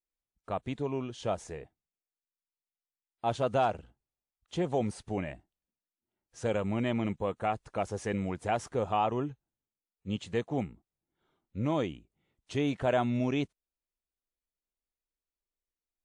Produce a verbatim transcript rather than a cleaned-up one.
Capitolul șase. Așadar, ce vom spune? Să rămânem în păcat ca să se înmulțească harul? Nici de cum. Noi, cei care am murit